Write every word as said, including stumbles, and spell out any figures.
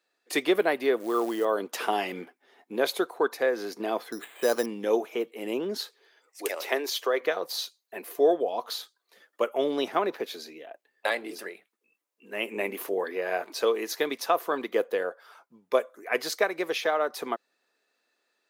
To give an idea of where we are in time, Nestor Cortes is now through seven no-hit innings He's with ten strikeouts and four walks, but only how many pitches is he at? ninety-three. ninety-four, yeah. So it's going to be tough for him to get there. But I just got to give a shout out to my